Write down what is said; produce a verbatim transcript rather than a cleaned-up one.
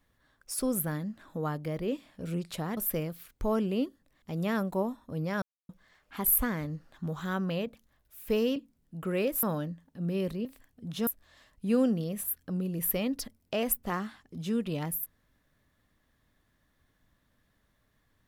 Susan, Wangari, Richard, Joseph, Pauline, Anyango, Onyango, Hassan, Mohammed, Faye, Grace, Mary, John, Eunice, Millicent, Esther, Julius,